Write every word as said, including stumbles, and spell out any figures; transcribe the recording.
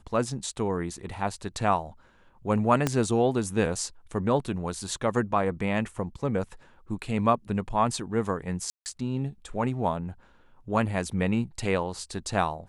pleasant stories it has to tell. When one is as old as this, for Milton was discovered by a band from Plymouth who came up the Neponset River in sixteen twenty-one, one has many tales to tell.